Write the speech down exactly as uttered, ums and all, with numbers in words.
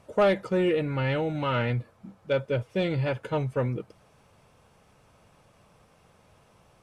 quite clear in my own mind that the thing had come from the